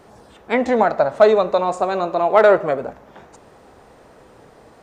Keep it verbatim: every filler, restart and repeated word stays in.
Entry ಮಾಡ್ತಾರೆ, five ಅಂತನೋ seven ಅಂತನೋ what ever it may be that.